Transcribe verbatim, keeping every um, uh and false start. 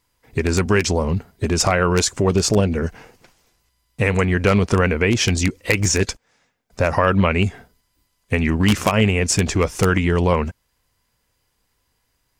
It is a bridge loan. It is higher risk for this lender. And when you're done with the renovations, you exit that hard money and you refinance into a thirty-year loan.